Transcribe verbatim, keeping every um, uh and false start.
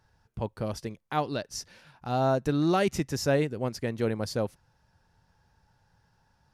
podcasting outlets. Uh, delighted to say that once again joining myself